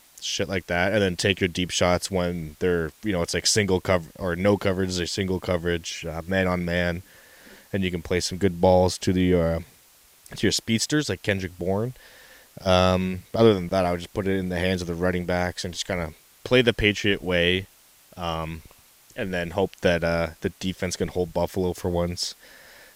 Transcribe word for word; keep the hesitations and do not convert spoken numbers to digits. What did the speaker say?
shit like that, and then take your deep shots when they're, you know, it's like single cover or no coverage, or single coverage, uh, man on man, and you can play some good balls to the uh, to your speedsters like Kendrick Bourne. Um, other than that, I would just put it in the hands of the running backs and just kind of play the Patriot way, um, and then hope that uh, the defense can hold Buffalo for once.